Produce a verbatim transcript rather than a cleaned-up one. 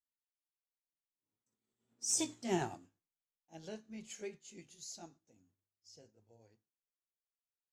"Sit down, and let me treat you to something," said the boy.